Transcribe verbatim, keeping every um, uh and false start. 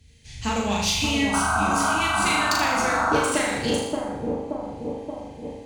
How to wash hands, use hand sanitizer, et cetera.